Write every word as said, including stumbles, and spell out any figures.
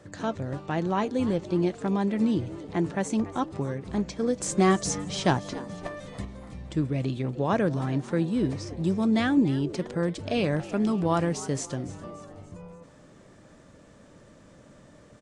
Cover by lightly lifting it from underneath and pressing upward until it snaps shut. To ready your water line for use, you will now need to purge air from the water system.